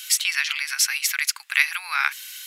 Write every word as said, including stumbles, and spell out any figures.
Zažili zasa historickú prehru a